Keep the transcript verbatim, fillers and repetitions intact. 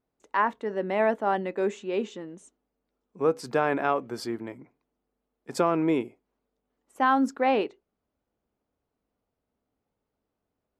After the marathon negotiations. Let's dine out this evening. It's on me. Sounds great.